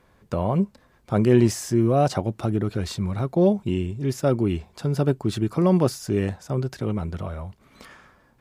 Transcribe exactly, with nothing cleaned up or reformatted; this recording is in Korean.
했던 반겔리스와 작업하기로 결심을 하고 이 천사백구십이 컬럼버스의 사운드 트랙을 만들어요.